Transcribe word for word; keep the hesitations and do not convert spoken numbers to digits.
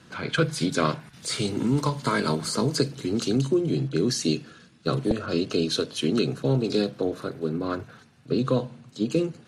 提出指責。前五角大樓首席軟件官員表示，由於喺技術轉型方面嘅步伐緩慢，美國已經